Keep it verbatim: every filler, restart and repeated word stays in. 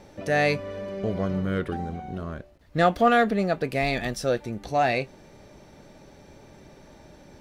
day, or by murdering them at night. Now, upon opening up the game and selecting play,